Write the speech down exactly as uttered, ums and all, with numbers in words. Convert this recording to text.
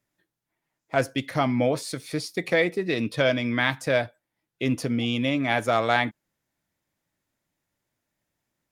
has become more sophisticated in turning matter into meaning as our language